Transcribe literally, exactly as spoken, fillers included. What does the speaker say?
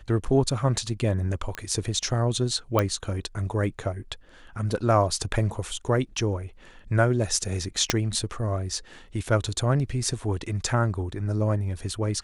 The reporter hunted again in the pockets of his trousers, waistcoat and greatcoat, and at last, to Pencroff's great joy, no less to his extreme surprise, he felt a tiny piece of wood entangled in the lining of his waistcoat.